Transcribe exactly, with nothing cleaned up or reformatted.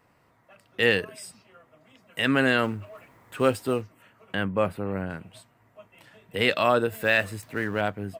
is Eminem, Twista, and Busta Rhymes. They are the fastest three rappers